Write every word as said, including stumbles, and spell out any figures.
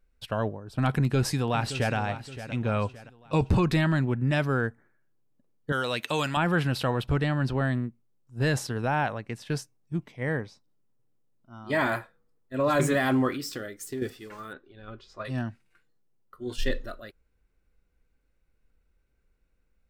Star Wars. They're not going to go see The Last Jedi, Last Jedi and go, Jedi. oh, Poe Dameron would never, or like, oh, in my version of Star Wars, Poe Dameron's wearing this or that. Like, it's just, who cares? Um, yeah. It allows you to add more Easter eggs too, if you want, you know, just like yeah. cool shit that like